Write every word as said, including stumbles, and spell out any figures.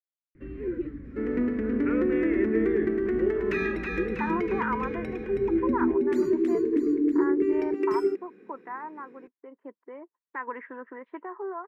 আমাদের দেশের সাথে না অন্যান্য দেশের যে পার্থক্যটা নাগরিকদের ক্ষেত্রে নাগরিক সুযোগ সুবিধা সেটা হলো